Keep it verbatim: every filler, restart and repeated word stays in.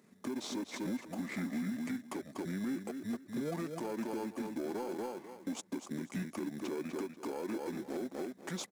कर सचमुच खुशी हुई कि कंपनी में अपने पूरे कार्यकाल के दौरान उस तकनीकी कर्मचारी का कार्य अनुभव किस